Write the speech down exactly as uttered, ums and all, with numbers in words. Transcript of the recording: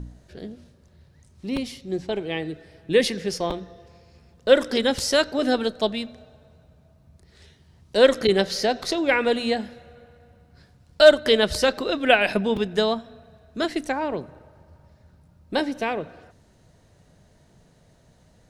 ليش نفرق يعني ليش الفصام؟ ارقي نفسك واذهب للطبيب، ارقي نفسك سوي عملية، ارقي نفسك وابلع حبوب الدواء، ما في تعارض، ما في تعارض.